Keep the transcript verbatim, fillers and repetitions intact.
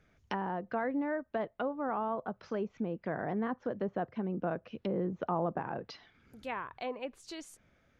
a gardener, but overall a placemaker. And that's what this upcoming book is all about. Yeah, and it's just,